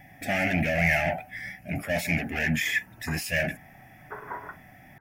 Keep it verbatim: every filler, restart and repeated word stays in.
time in going out and crossing the bridge to the Santa